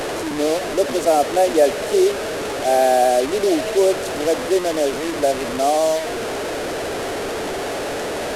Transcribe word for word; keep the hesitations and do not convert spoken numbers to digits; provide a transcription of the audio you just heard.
Sinon, le présentement, il y a le quai à l'île aux Coudres qui pourrait être déménagé de la rive nord.